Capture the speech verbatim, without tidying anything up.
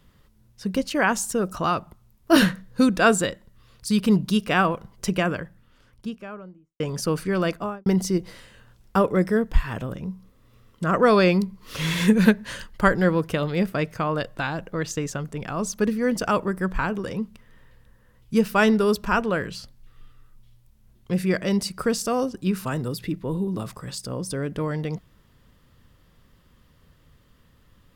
So get your ass to a club. Who does it? So you can geek out together. Geek out on these things. So if you're like, oh, I'm into outrigger paddling, not rowing. Partner will kill me if I call it that or say something else. But if you're into outrigger paddling, you find those paddlers. If you're into crystals, you find those people who love crystals. They're adorned in